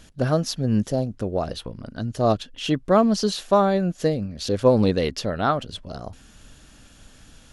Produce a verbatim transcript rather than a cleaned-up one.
The huntsman thanked the wise woman, and thought, "She promises fine things, if only they turn out as well."